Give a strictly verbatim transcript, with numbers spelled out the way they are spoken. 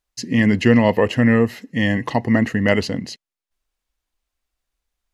in the Journal of Alternative and Complementary Medicines.